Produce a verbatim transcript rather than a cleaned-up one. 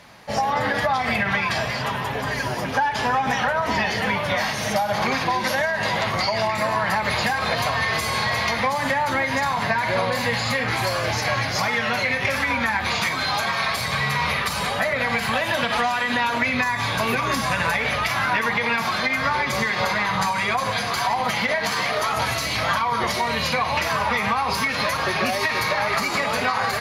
On the riding arenas. In fact, we're on the grounds this weekend. Got a booth over there. Go on over and have a chat with them. We're going down right now back to Linda's shoot. While you're looking at the Remax shoot. Hey, there was Linda that brought in that Remax balloon tonight. They were giving out free rides here at the Ram Rodeo. All the kids, an hour before the show. Okay, Miles Houston, he, he gets it on.